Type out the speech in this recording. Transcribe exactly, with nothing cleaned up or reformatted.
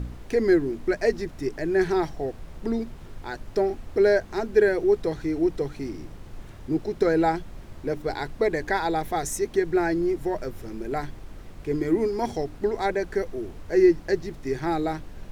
Cameroon kple Egypt ene hã xɔ kplu atɔ̃ kple andre wotɔxɛ wotɔxɛ. Nukutɔe la le ƒe akpe ɖeka alafa asieke blaenyi vɔ eve me la, Cameroon mexɔ kplu aɖeke o eye Egypt hã la